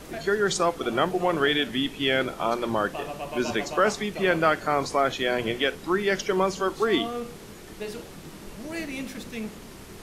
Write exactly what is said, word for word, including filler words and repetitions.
Secure yourself with the number one rated V P N on the market. Visit express V P N dot com slash yang and get three extra months for free. Uh, there's a really interesting